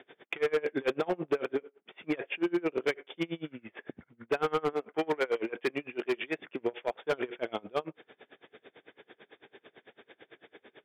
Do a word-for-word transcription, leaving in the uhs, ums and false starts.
que le nombre de, de signatures requises dans, pour le, la tenue du registre qui va forcer un référendum